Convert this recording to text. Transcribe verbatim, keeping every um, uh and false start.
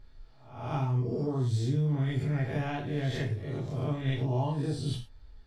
um, or Zoom or anything like that. Yeah, check it. Make a long distance